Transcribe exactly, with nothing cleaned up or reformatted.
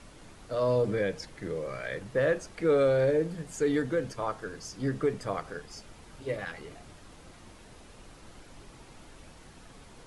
Oh, that's good. That's good. So you're good talkers. You're good talkers. Yeah, yeah.